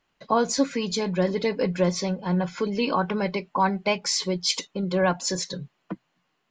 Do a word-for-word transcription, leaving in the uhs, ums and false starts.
It also featured relative addressing and a fully automatic context-switched interrupt system.